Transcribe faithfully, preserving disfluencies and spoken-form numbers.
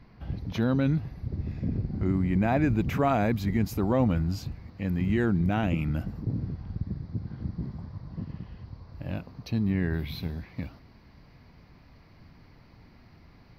German who united the tribes against the Romans in the year nine. Yeah, ten years or yeah.